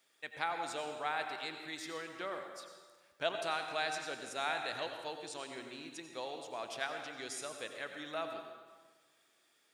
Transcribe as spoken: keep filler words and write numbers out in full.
Power Zone ride to increase your endurance. Peloton classes are designed to help focus on your needs and goals while challenging yourself at every level.